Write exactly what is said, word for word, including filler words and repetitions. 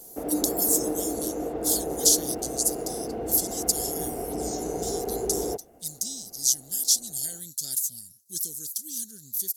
And do it for Roman. I wish I had used Indeed. If you need to hire, you need Indeed. Indeed is your matching and hiring platform with over three hundred fifty